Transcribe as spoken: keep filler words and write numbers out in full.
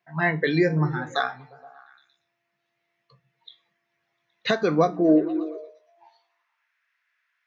แม่งเป็นเรื่องมหาศาลถ้าเกิดว่ากู